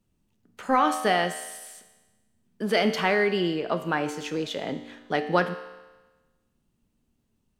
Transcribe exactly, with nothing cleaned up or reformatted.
process the entirety of my situation. Like, what